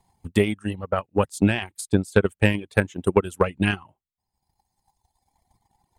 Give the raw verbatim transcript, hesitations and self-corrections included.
daydream about what's next instead of paying attention to what is right now.